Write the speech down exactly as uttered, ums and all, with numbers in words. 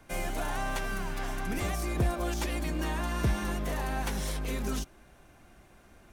Мне тебя больше не надо.